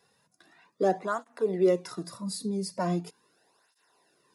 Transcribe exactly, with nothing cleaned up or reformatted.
La plainte peut lui être transmise par écrit.